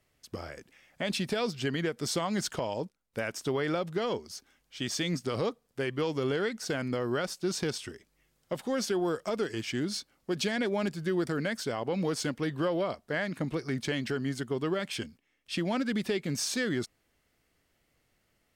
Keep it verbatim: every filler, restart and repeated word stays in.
by it. And she tells Jimmy that the song is called That's the Way Love Goes. She sings the hook, they build the lyrics, and the rest is history. Of course, there were other issues. What Janet wanted to do with her next album was simply grow up and completely change her musical direction. She wanted to be taken seriously